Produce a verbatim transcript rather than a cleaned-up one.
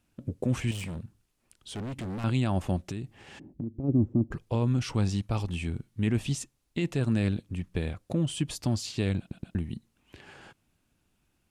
ou confusion. Celui que Marie a enfanté n'est pas un simple homme choisi par Dieu, mais le Fils éternel du Père, consubstantiel à lui.